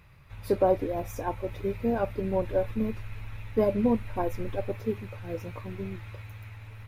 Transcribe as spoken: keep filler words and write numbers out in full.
Sobald die erste Apotheke auf dem Mond öffnet, werden Mondpreise mit Apothekenpreisen kombiniert.